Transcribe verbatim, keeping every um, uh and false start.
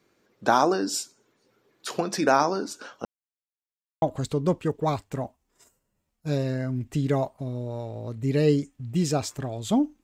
dollars? twenty dollars? Oh, questo doppio quattro è un tiro, oh, direi disastroso.